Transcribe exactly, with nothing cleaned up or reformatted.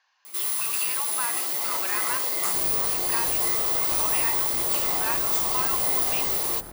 Incluyeron varios programas musicales coreanos y duraron solo un mes.